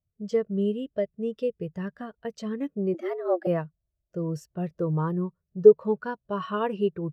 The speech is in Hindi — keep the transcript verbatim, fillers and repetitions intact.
जब मेरी पत्नी के पिता का अचानक निधन हो गया तो उस पर तो मानो दुखों का पहाड़ ही टूट